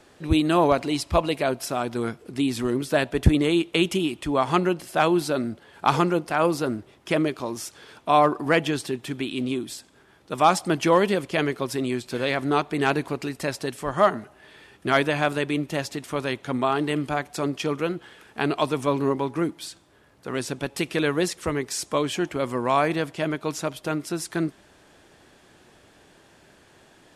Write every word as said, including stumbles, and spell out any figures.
We know, at least public outside the, these rooms, that between eighty to one hundred thousand one hundred thousand chemicals are registered to be in use. The vast majority of chemicals in use today have not been adequately tested for harm. Neither have they been tested for their combined impacts on children and other vulnerable groups. There is a particular risk from exposure to a variety of chemical substances con-